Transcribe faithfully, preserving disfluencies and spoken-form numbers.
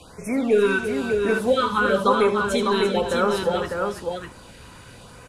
dû le, le voir dans mes routines matin, soir.